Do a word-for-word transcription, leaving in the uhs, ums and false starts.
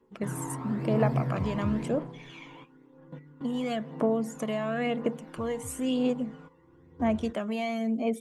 pues que la papa llena mucho. Y de postre, a ver, ¿qué te puedo decir? Aquí también es